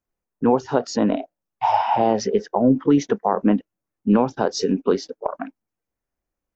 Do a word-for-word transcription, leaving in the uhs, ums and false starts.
North Hudson has its own police department, North Hudson Police Department.